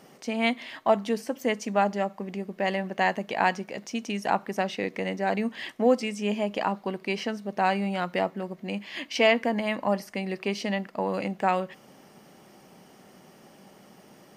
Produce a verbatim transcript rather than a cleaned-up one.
अच्छे हैं। और जो सबसे अच्छी बात जो आपको वीडियो को पहले मैं बताया था कि आज एक अच्छी चीज़ आपके साथ शेयर करने जा रही हूँ, वो चीज़ ये है कि आपको लोकेशंस बता रही हूँ। यहाँ पे आप लोग अपने शेयर करने हैं और इसका लोकेशन एंड इनका